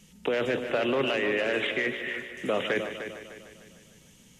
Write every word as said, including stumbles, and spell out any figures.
puede afectarlo, la idea es que lo afecte.